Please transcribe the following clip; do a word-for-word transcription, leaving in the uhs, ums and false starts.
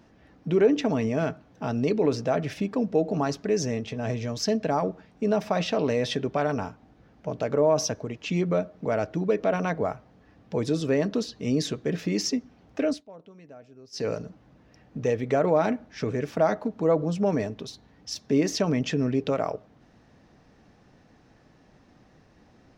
Durante a manhã, a nebulosidade fica um pouco mais presente na região central e na faixa leste do Paraná, Ponta Grossa, Curitiba, Guaratuba e Paranaguá, pois os ventos, em superfície, transportam umidade do oceano. Deve garoar, chover fraco por alguns momentos, especialmente no litoral.